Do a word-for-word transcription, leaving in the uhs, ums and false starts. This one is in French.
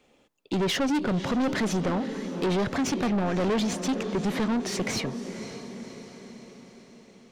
Il est choisi comme premier président et gère principalement la logistique des différentes sections.